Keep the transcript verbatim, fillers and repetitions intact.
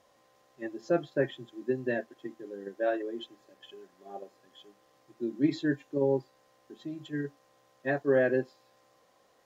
And the subsections within that particular evaluation section or model section include research goals, procedure, apparatus,